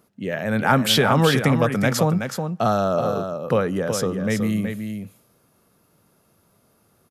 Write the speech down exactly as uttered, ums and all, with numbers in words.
Yeah, and then yeah, I'm and shit. I'm, I'm already shit, thinking I'm about, the, next about the next one. Uh, uh, but yeah, but so yeah, maybe so maybe.